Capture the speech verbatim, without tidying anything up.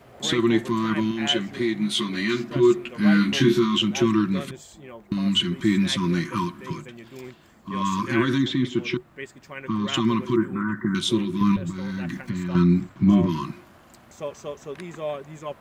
seventy-five ohms impedance on the input and two thousand two hundred ohms impedance on the output. Uh, everything seems to check, uh, so I'm going to put it back in its little vinyl bag and move on. So, so, so these are these are